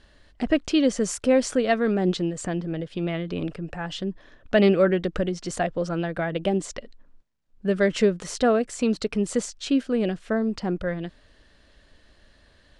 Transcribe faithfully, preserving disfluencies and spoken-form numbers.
Epictetus has scarcely ever mentioned the sentiment of humanity and compassion, but in order to put his disciples on their guard against it. The virtue of the Stoics seems to consist chiefly in a firm temper and a